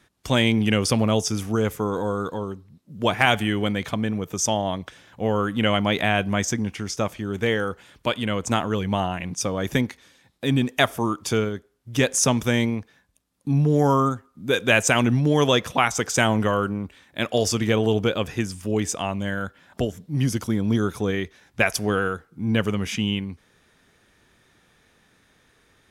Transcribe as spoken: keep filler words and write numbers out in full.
playing, you know, someone else's riff or, or, or what have you when they come in with the song, or, you know, I might add my signature stuff here or there, but, you know, it's not really mine. So I think in an effort to get something more that, that sounded more like classic Soundgarden, and also to get a little bit of his voice on there, both musically and lyrically, that's where Never the Machine